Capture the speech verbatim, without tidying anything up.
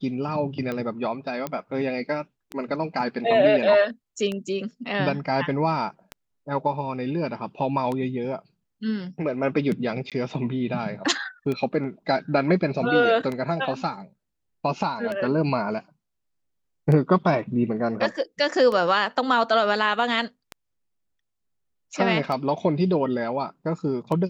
กินเหล้ากินอะไรแบบย้อมใจว่าแบบเออยังไงก็มันก็ต้องกลายเป็นเอซออมเอบี้ออะเออเนาะจริงจริงเออดันกลายเป็นว่าแอลกอฮอล์ในเลือดอะครับพอเมาเยอะๆอะอืมเหมือนมันไปหยุดยั้งเชื้อซอมบี้ได้ครับ คือเขาเป็นกะดันไม่เป็นซอมเอบี้ออะจนกระทั่งเออเขาส่างพอส่างเออะจะอเริ่มมาแล้วเออก็แปลกดีเหมือนกันคก็รับคือก็คือแบบว่าต้องเมาตลอดเวลาว่างั้นใช่ใช่ไหมครับ แล้วคนที่โดนแล้วอ่ะก็คือเขาเดิน